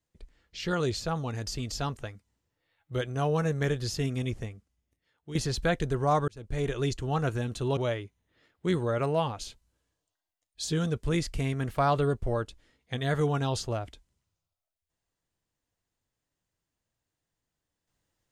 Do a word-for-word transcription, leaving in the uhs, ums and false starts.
Surely someone had seen something. But no one admitted to seeing anything. We suspected the robbers had paid at least one of them to look away. We were at a loss. Soon the police came and filed a report, and everyone else left.